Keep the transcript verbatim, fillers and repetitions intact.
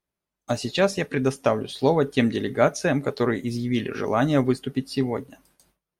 А сейчас я предоставлю слово тем делегациям, которые изъявили желание выступить сегодня.